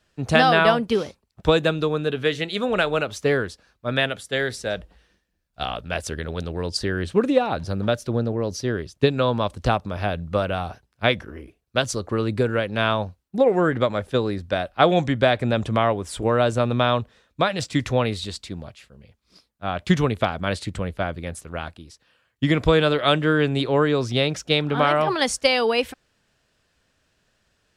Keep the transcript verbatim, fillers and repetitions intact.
ten no, now. Don't do it. Played them to win the division. Even when I went upstairs, my man upstairs said, uh, Mets are going to win the World Series. What are the odds on the Mets to win the World Series? Didn't know them off the top of my head, but uh, I agree. Mets look really good right now. A little worried about my Phillies bet. I won't be backing them tomorrow with Suarez on the mound. Minus two twenty is just too much for me. Uh, two twenty-five, minus two twenty-five against the Rockies. You going to play another under in the Orioles-Yanks game tomorrow? I think I'm going to stay away from